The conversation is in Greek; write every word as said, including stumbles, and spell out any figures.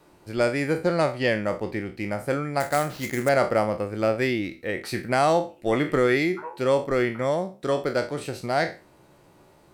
Δηλαδή δεν θέλουν να βγαίνουν από τη ρουτίνα, θέλουν να κάνουν συγκεκριμένα πράγματα. Δηλαδή ε, ξυπνάω πολύ πρωί, τρώω πρωινό, τρώω πεντακόσια σνακ